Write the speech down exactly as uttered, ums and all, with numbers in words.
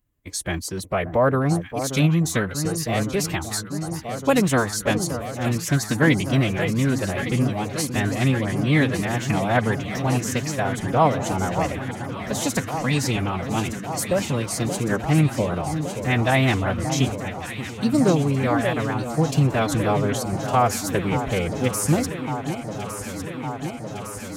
expenses by bartering, exchanging services, and discounts. Weddings are expensive, and since the very beginning I knew that I didn't want to spend anywhere near the national average of twenty-six thousand dollars on our wedding. That's just a crazy amount of money, especially since we are paying for it all, and I am rather cheap. Even though we are at around fourteen thousand dollars in costs that we have paid, it's nice.